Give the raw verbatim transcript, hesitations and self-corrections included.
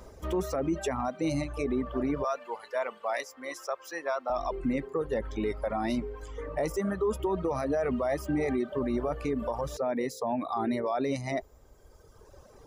तो सभी चाहते हैं कि ऋतु रिवाज दो हज़ार बाईस में सबसे ज़्यादा अपने प्रोजेक्ट लेकर आएं। ऐसे में दोस्तों दो हज़ार बाईस में ऋतु रिवाज के बहुत सारे सॉन्ग आने वाले हैं।